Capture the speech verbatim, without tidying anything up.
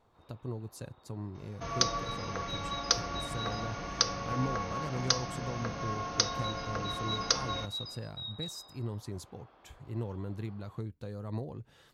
på något sätt som är sjuka för kanske cancer eller är mobbade. Men vi har också de på, på campen som är allra så att säga bäst inom sin sport. I normen dribbla, skjuta, göra mål.